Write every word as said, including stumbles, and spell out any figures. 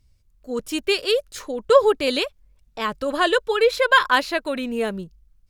কোচিতে এই ছোট হোটেলে এত ভালো পরিষেবা আশা করিনি আমি!